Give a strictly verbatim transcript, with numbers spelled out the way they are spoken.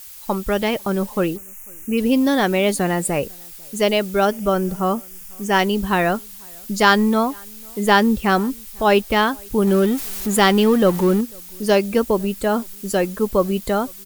সম্প্ৰদায় অনুসৰি বিভিন্ন নামেৰে জনা যায়, যেনে ব্ৰতবন্ধ, জানিভাৰহ, জান্য, জানধ্যাম, পইতা, পুনুল, জানেউ লগুন, যজ্ঞোপৱীতঃ, যজ্ঞোপৱীত